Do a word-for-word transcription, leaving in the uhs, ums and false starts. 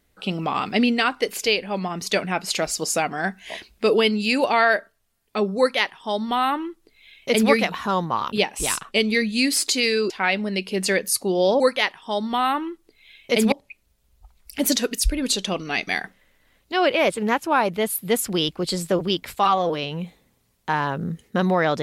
working mom. I mean, not that stay-at-home moms don't have a stressful summer, but when you are a work-at-home mom, it's work-at-home mom. Yes. Yeah. And you're used to time when the kids are at school, work-at-home mom. It's and it's a to- it's pretty much a total nightmare. No, it is, and that's why this this week, which is the week following um, Memorial Day.